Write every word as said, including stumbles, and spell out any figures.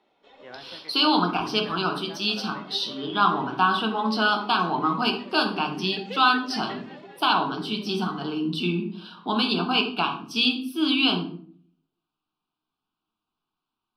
所以我们感谢朋友去机场时让我们搭顺风车，但我们会更感激专程载我们去机场的邻居，我们也会感激自愿